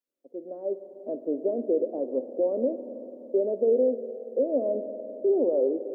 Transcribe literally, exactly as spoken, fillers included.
recognized and presented as reformers, innovators, and heroes